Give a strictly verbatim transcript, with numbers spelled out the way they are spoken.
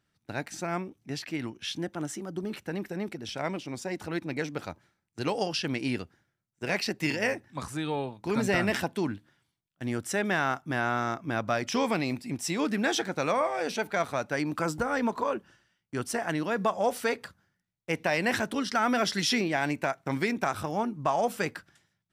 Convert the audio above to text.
אתה רק שם, יש כאילו שני פנסים אדומים קטנים קטנים, כדי שהאמר שנוסע איתך לא יתנגש בך. זה לא אור שמאיר. זה רק שתראה... מחזיר אור. קוראים לזה עיני חתול. אני יוצא מה, מה, מהבית, שוב, אני עם, עם ציוד, עם נשק, אתה לא יושב ככה, אתה עם כסדה, עם הכל. יוצא, אני רואה באופק את העיני חתול של האמר השלישי, יעני, אתה, אתה מבין? את האחרון, באופק.